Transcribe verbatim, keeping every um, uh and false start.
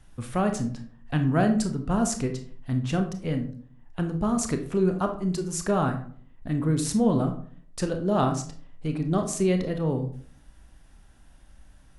were frightened and ran to the basket and jumped in, and the basket flew up into the sky and grew smaller till at last he could not see it at all.